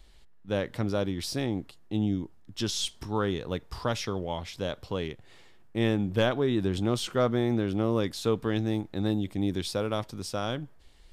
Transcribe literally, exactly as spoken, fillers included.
that comes out of your sink, and you just spray it, like pressure wash that plate. And that way there's no scrubbing, there's no like soap or anything, and then you can either set it off to the side